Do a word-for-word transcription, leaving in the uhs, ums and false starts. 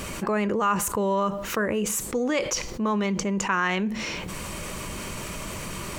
going to law school for a split moment in time.